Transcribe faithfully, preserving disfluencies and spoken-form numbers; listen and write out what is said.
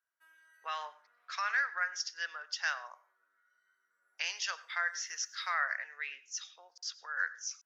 Well, Connor runs to the motel. Angel parks his car and reads Holt's words.